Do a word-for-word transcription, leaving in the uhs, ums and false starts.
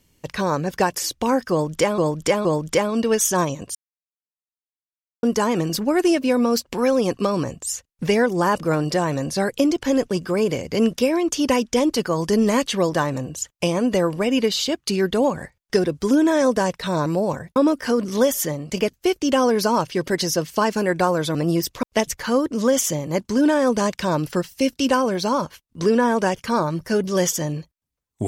dot com have got sparkle down, down, down to a science. Diamonds worthy of your most brilliant moments. Their lab-grown diamonds are independently graded and guaranteed identical to natural diamonds, and they're ready to ship to your door. Go to Blue Nile dot com or promo code LISTEN to get fifty dollars off your purchase of five hundred dollars or more. Use pro- That's code LISTEN at Blue Nile dot com for fifty dollars off. Blue Nile dot com, code LISTEN.